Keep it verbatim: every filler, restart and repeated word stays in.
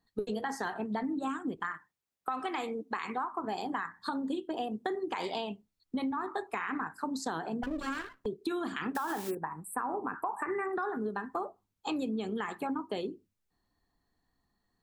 vì người ta sợ em đánh giá người ta. Còn cái này bạn đó có vẻ là thân thiết với em, tin cậy em, nên nói tất cả mà không sợ em đánh giá thì chưa hẳn đó là người bạn xấu, mà có khả năng đó là người bạn tốt. Em nhìn nhận lại cho nó kỹ.